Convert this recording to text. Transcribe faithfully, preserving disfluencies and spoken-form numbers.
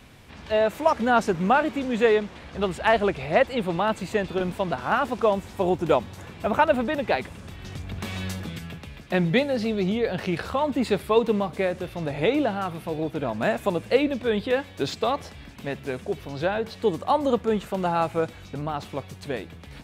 Uh, vlak naast het Maritiem Museum en dat is eigenlijk het informatiecentrum van de havenkant van Rotterdam. En we gaan even binnen kijken. En binnen zien we hier een gigantische fotomaquette van de hele haven van Rotterdam. Hè? Van het ene puntje, de stad, met de Kop van Zuid, tot het andere puntje van de haven, de Maasvlakte twee.